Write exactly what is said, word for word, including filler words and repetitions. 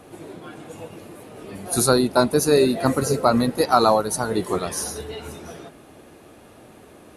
Sus habitantes se dedican principalmente a labores agrícolas.